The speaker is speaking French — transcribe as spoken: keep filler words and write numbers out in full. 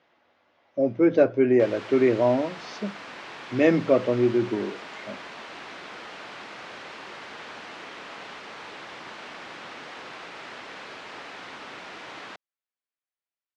On peut appeler à la tolérance, même quand on est de gauche.